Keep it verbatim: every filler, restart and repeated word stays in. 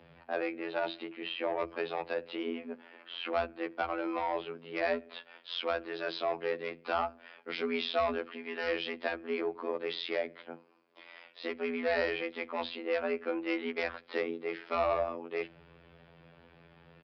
avec des institutions représentatives, soit des parlements ou diètes, soit des assemblées d'État, jouissant de privilèges établis au cours des siècles. Ces privilèges étaient considérés comme des libertés des forts ou des